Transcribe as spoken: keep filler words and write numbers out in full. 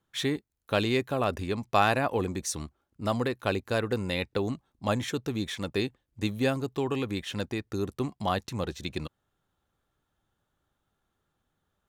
പക്ഷേ കളിയേക്കാളധികം പാരാ ഒളിമ്പിക്സും നമ്മുടെ കളിക്കാരുടെ നേട്ടവും മനുഷ്യത്വവീക്ഷണത്തെ, ദിവ്യാംഗത്തോടുള്ള വീക്ഷണത്തെ തീർത്തും മാറ്റിമറിച്ചിരിക്കുന്നു.